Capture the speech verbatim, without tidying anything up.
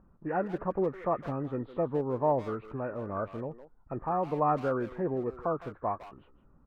We added a couple of shotguns and several revolvers to my own arsenal, and piled the library table with cartridge boxes.